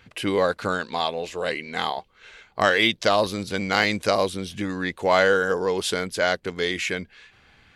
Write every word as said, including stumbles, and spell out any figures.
to our current models right now. Our eight thousands and nine thousands do require AeroSense activation.